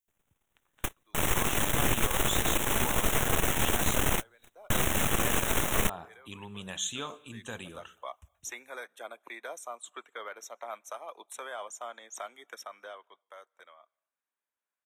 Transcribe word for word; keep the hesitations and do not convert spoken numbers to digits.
Il·luminació interior. Sinhala ජන ක්‍රීඩා සංස්කෘතික වැඩසටහන් සහ උත්සවයේ අවසානයේ සංගීත සන්ධ්‍යාවකුත් පැවැත්වෙනවා.